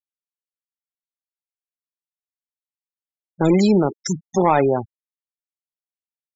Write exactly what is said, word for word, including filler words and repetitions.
Алина тупая.